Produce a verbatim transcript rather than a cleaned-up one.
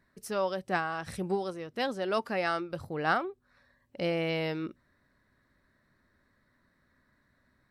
ליצור את החיבור הזה יותר, זה לא קיים בכולם.